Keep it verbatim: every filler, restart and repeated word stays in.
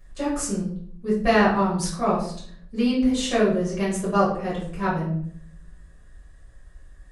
Jackson, with bare arms crossed, leaned his shoulders against the bulkhead of the cabin.